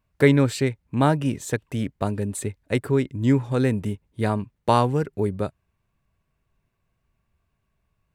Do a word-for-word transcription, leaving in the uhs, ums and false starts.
ꯀꯩꯅꯣꯁꯦ ꯃꯥꯒꯤ ꯁꯛꯇꯤ ꯄꯥꯡꯒꯟꯁꯦ ꯑꯩꯈꯣꯏ ꯅ꯭ꯌꯨ ꯍꯣꯂꯦꯟꯗꯗꯤ ꯌꯥꯝ ꯄꯥꯋꯔ ꯑꯣꯏꯕ